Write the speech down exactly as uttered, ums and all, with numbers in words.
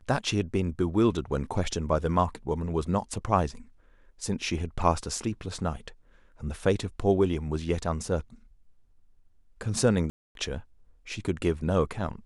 That she had been bewildered when questioned by the market woman was not surprising, since she had passed a sleepless night, and the fate of poor William was yet uncertain. Concerning the lecture, she could give no account.